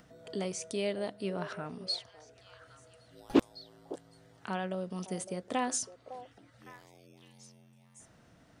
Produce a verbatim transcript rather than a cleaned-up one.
la izquierda y bajamos. Ahora lo vemos desde atrás.